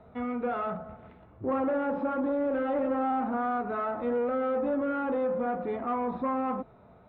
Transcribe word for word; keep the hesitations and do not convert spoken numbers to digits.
ولا سبيل إلى هذا إلا بمعرفة أوصاف